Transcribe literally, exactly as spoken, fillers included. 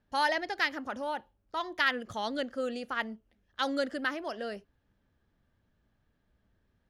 พอแล้วไม่ต้องการคำขอโทษต้องการขอเงินคืนรีฟันเอาเงินคืนมาให้หมดเลย